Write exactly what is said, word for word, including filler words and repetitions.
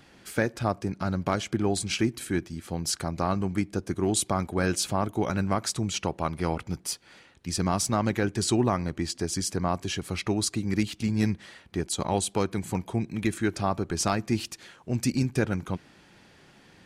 Fed hat in einem beispiellosen Schritt für die von Skandalen umwitterte Großbank Wells Fargo einen Wachstumsstopp angeordnet. Diese Maßnahme gelte so lange, bis der systematische Verstoß gegen Richtlinien, der zur Ausbeutung von Kunden geführt habe, beseitigt und die internen Kon-